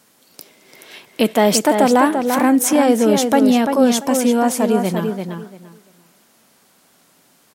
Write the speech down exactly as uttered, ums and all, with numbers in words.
Eta estatala Frantzia edo Espainiako espazioaz ari dena.